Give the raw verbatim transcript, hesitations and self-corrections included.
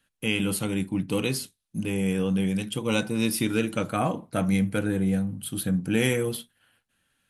eh, los agricultores de donde viene el chocolate, es decir, del cacao, también perderían sus empleos.